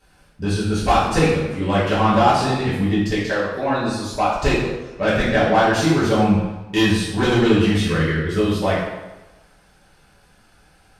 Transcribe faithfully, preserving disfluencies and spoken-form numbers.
this is the spot to take him. If you like Jahan Dotson, if we didn't take Terry McLaurin, this is the spot to take him. But I think that wide receiver zone is really, really juicy right here, because those like